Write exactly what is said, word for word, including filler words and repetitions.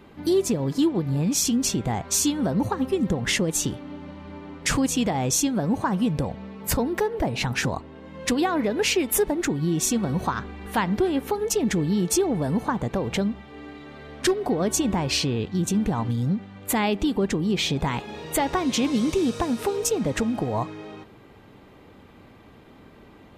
一九一五年兴起的新文化运动说起。初期的新文化运动，从根本上说，主要仍是资本主义新文化反对封建主义旧文化的斗争。中国近代史已经表明，在帝国主义时代，在半殖民地半封建的中国，